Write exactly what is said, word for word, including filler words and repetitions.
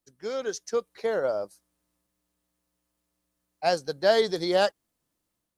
as good as took care of as the day that he actually